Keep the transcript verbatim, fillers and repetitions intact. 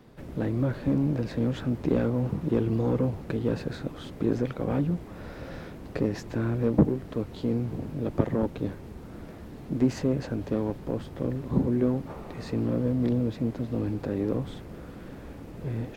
La imagen del señor Santiago y el moro que yace a los pies del caballo, que está de bulto aquí en la parroquia. Dice Santiago Apóstol, julio diecinueve, mil novecientos noventa y dos, eh,